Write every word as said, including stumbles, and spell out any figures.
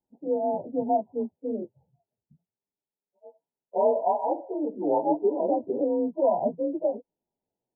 Here, you want to see. Oh, I'll see if you want me to. I think, yeah, I think that